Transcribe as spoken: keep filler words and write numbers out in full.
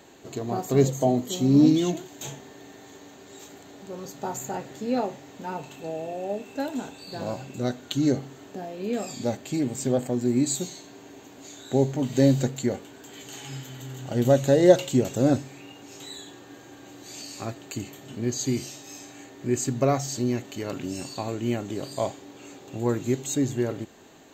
Aqui é uma três pontinhos. Vamos passar aqui, ó, na volta. Da... Ó, daqui, ó. Daí, ó. Daqui você vai fazer isso. Pôr por dentro aqui, ó. Aí vai cair aqui, ó, tá vendo? Aqui, nesse, nesse bracinho aqui, a linha, a linha ali, ó. Vou erguer pra vocês verem ali.